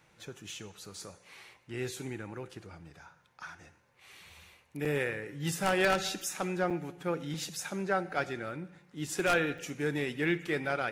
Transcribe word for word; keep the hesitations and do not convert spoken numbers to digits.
주시옵소서. 예수님 이름으로 기도합니다. 아멘. 네, 이사야 십삼 장부터 이십삼 장까지는 이스라엘 주변의 열 개 나라